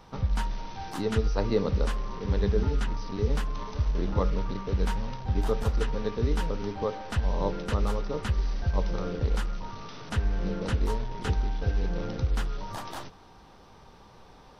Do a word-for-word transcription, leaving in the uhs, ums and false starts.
ये मुझे चाहिए, मतलब ये मैंडेटरी, इसलिए रिकॉर्ड में क्लिक कर देते हैं। रिकॉर्ड मतलब मैंडेटरी और रिकॉर्ड ऑफ करना मतलब ऑप्शनल रहेगा। ये कर दिया, ये कर देते हैं।